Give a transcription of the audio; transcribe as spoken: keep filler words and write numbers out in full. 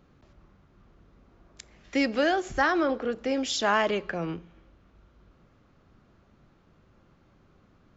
Ты был самым крутым шариком.